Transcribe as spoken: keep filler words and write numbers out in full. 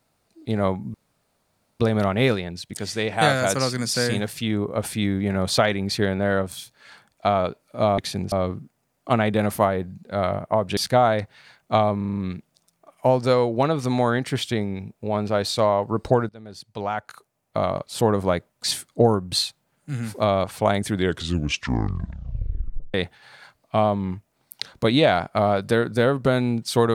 you know, blame it on aliens, because they have yeah, that's had what I was gonna say. seen a few, a few, you know, sightings here and there of uh, uh, uh unidentified uh, object sky. Um, although one of the more interesting ones I saw reported them as black, uh, sort of like orbs mm-hmm. uh, flying through the air because it was turned. Um, but yeah, uh, there there have been sort of